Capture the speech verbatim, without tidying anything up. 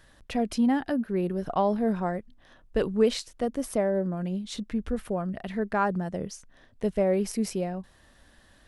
Troutina agreed with all her heart, but wished that the ceremony should be performed at her godmother's, the fairy Soussio.